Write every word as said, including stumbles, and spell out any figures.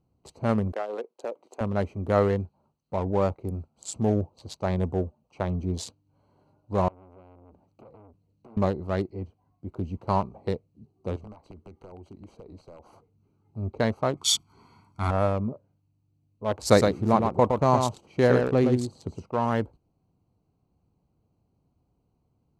determine go, determination go in by working small, sustainable changes rather than getting motivated because you can't hit those massive big goals that you set yourself. Okay, folks? Um, like I say, if you like the podcast, share it, please, subscribe.